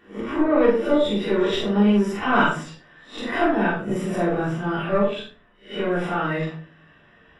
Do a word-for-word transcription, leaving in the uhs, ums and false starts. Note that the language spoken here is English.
Before with filtry through which the money was passed, should come out, Missus Arbuthnot hoped, purified.